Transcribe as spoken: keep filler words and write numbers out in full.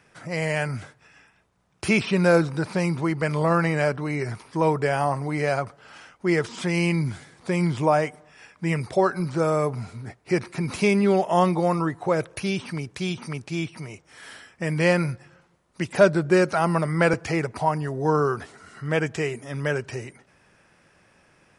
and teaching us the things we've been learning as we slow down. We have, we have seen things like the importance of his continual ongoing request, teach me, teach me, teach me. And then because of this, I'm going to meditate upon your word. Meditate and meditate.